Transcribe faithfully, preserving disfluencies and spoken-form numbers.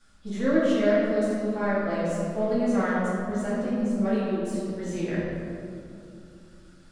He drew a chair close to the fireplace, folding his arms and presenting his muddy boots to the brazier.